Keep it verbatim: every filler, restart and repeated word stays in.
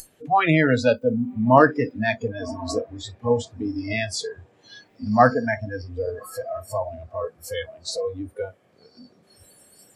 The point here is that the market mechanisms that were supposed to be the answer, the market mechanisms are, are falling apart and failing. So you've got